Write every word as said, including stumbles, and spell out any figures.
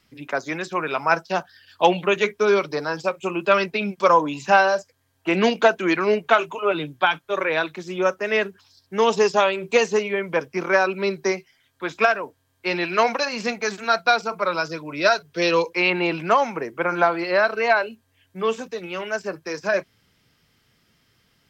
modificaciones sobre la marcha a un proyecto de ordenanza absolutamente improvisadas que nunca tuvieron un cálculo del impacto real que se iba a tener, no se sabe en qué se iba a invertir realmente. Pues claro, en el nombre dicen que es una tasa para la seguridad, pero en el nombre, pero en la vida real no se tenía una certeza de